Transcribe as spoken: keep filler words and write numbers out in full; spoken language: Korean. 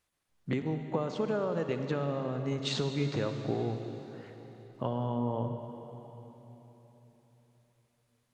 미국과 소련의 냉전이 지속이 되었고, 어,